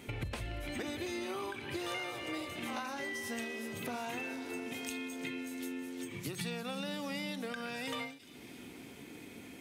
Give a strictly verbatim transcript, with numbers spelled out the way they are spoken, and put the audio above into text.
Baby, you give me ice and fire. You're chilling when the rain.